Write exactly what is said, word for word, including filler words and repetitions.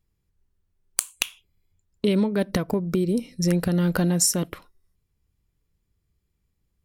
emu gattako bbiri zenkanankana ssatu.